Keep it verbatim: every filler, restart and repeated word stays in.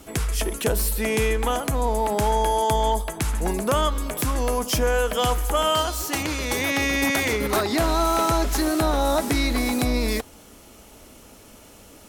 شکستی منو موندم تو چه قفسی hayatına birini